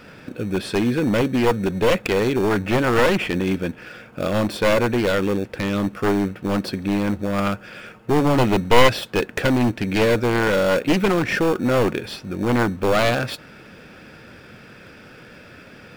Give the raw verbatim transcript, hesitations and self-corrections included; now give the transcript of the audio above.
of the season, maybe of the decade or a generation even. Uh, on Saturday, our little town proved once again why we're one of the best at coming together, uh, even on short notice. The Winter Blast